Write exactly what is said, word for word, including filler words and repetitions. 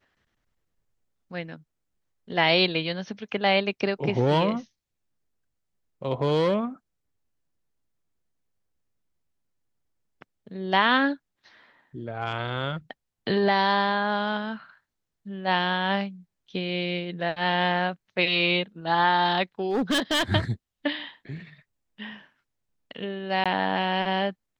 Bueno, la L, yo no sé por qué la L creo que sí Ojo, es. ojo. La, La, la, la, que, la, fer, la, cu, la,